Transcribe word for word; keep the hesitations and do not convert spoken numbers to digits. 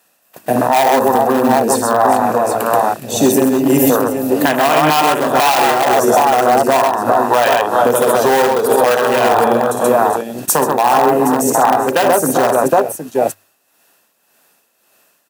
And all over the room is her eyes. She's in the ether. Kind of not in the body, obviously, that is gone. Right. That's absorbed as part of the yeah. So why in the sky? But that suggests, that suggests